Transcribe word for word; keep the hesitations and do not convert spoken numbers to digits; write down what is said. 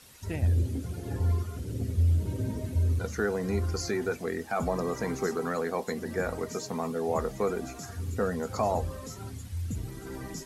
stand. It's really neat to see that we have one of the things we've been really hoping to get, which is some underwater footage during a call.